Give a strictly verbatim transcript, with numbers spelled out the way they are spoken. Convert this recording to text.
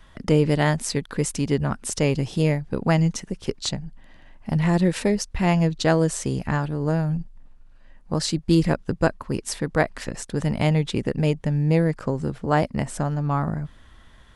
David answered Christy did not stay to hear, but went into the kitchen, and had her first pang of jealousy out alone, while she beat up the buckwheats for breakfast with an energy that made them miracles of lightness on the morrow.